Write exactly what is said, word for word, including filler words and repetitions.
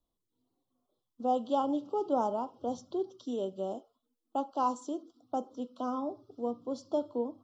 वैज्ञानिकों द्वारा प्रस्तुत किए गए प्रकाशित पत्रिकाओं व पुस्तकों